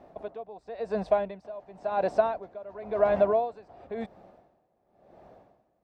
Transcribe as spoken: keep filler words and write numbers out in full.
For double, Citizens found himself inside a sight. We've got a ring around the roses. Who's